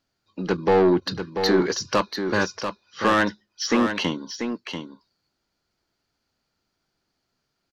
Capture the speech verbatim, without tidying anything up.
the boat, the boat to stop to stop from sinking, sinking.